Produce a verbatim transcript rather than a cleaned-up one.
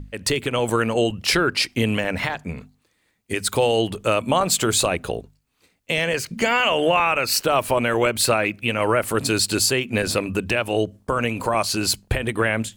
had taken over an old church in Manhattan. It's called uh, Monster Cycle. And it's got a lot of stuff on their website, you know, references to Satanism, the devil, burning crosses, pentagrams.